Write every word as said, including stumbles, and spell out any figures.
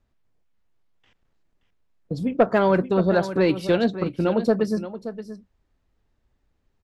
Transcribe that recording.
Es muy bacano ver todas las predicciones porque uno muchas veces,